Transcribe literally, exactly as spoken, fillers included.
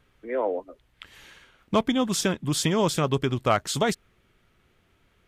Minha honra. Na opinião do, sen- do senhor, senador Pedro Táxi, vai